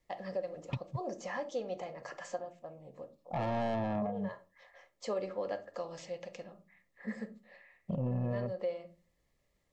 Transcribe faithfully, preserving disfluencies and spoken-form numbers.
なんかでもほとんどジャーキーみたいな硬さだったのに、どんな調理法だったか忘れたけど。なので